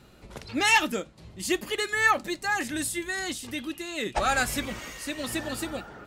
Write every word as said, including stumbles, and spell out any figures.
Merde! J'ai pris le mur, putain, je le suivais, je suis dégoûté. Voilà, c'est bon, c'est bon, c'est bon, c'est bon.